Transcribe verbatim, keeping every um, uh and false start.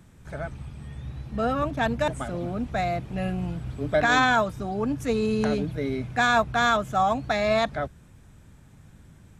ครับเบอร์ของฉันก็ศูนย์แปดหนึ่งเก้าศูนย์สี่เก้าเก้าสองแปด